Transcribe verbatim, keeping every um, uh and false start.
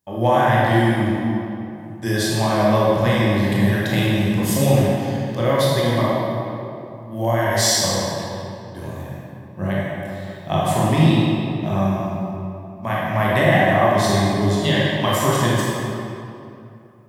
why I do this and why I love playing music and entertaining and performing, but I also think about why I started doing it, right? Uh, for me, um, my my dad obviously was, you know, my first influence.